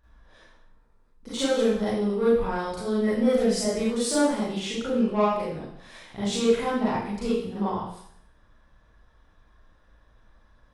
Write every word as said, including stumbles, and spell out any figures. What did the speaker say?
The children playing in the woodpile told him that Mother said they were so heavy she couldn't walk in them, and she had come back and taken them off.